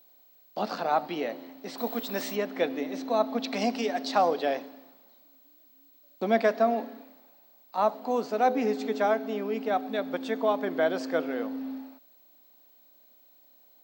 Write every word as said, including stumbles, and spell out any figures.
बहुत ख़राब भी है, इसको कुछ नसीहत कर दें, इसको आप कुछ कहें कि अच्छा हो जाए। तो मैं कहता हूँ आपको ज़रा भी हिचकिचाहट नहीं हुई कि अपने बच्चे को आप एम्बैरस कर रहे हो।